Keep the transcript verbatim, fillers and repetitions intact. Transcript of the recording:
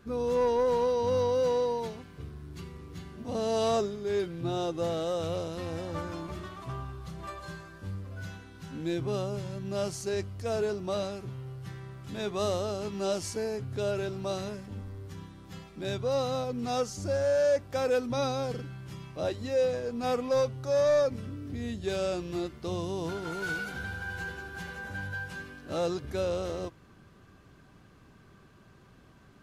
no vale nada, me van a secar el mar, me van a secar el mar, me van a secar el mar, a llenarlo con mi llanto. Al cabo